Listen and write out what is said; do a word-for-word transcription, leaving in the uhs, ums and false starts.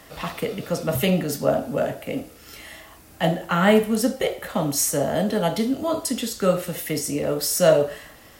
packet because my fingers weren't working. And I was a bit concerned and I didn't want to just go for physio. So